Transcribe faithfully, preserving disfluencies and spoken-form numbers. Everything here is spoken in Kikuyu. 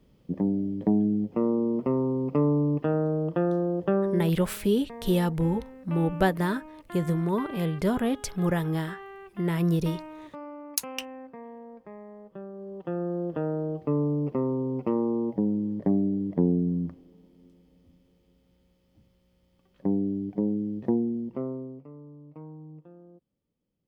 Nairobi, Kiambu, Mombasa, Githumo, Eldoret, Murang'a na Nyeri.